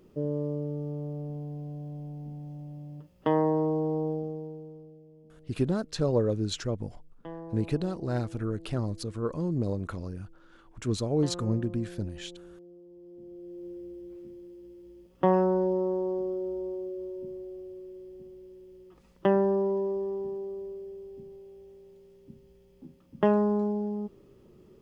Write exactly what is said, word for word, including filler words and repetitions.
He could not tell her of his trouble, and he could not laugh at her accounts of her own melancholia, which was always going to be finished.